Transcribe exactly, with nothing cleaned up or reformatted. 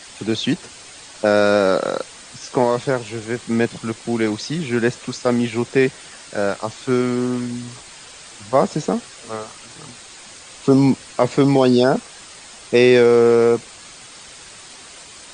tout de suite. Euh, ce qu'on va faire, je vais mettre le poulet aussi. Je laisse tout ça mijoter euh, à feu bas, c'est ça? Ouais. Feu, à feu moyen. Et euh,